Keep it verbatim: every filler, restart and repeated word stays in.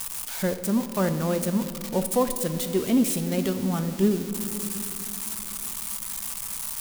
hurt them or annoy them or force them to do anything they don't want to do.